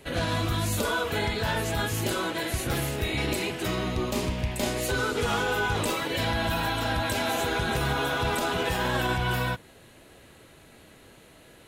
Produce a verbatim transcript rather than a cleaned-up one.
Sobre las naciones su espíritu, su gloria, su gloria.